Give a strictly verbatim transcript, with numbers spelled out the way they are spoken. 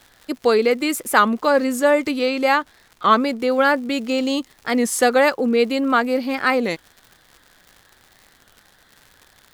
पयले दीस सामको रिजल्ट येयल्या आमी देवळांत बी गेलीं आनी सगळे उमेदीन मागीर हें आयलें.